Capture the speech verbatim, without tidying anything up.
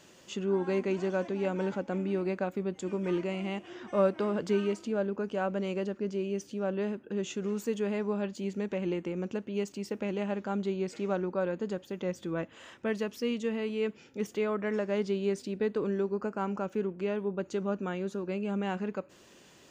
शुरू हो गए, कई जगह तो ये अमल ख़त्म भी हो गया, काफ़ी बच्चों को मिल गए हैं। तो जे ई एस टी वालों का क्या बनेगा, जबकि जे ई एस टी वाले शुरू से जो है वो हर चीज़ में पहले थे, मतलब पी एस टी से पहले हर काम जे ई एस टी वालों का हो रहा था जब से टेस्ट हुआ है। पर जब से ही जो है ये स्टे ऑर्डर लगाए जे ई एस टी पे, तो उन लोगों का काम काफ़ी रुक गया और वो बच्चे बहुत मायूस हो गए कि हमें आखिर कब